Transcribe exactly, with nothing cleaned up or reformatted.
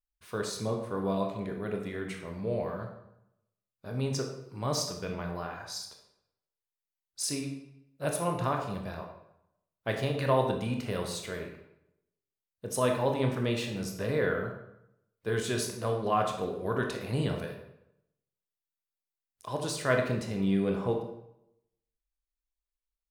First smoke for a while can get rid of the urge for more. That means it must have been my last. See, that's what I'm talking about. I can't get all the details straight. It's like all the information is there, there's just no logical order to any of it. I'll just try to continue and hope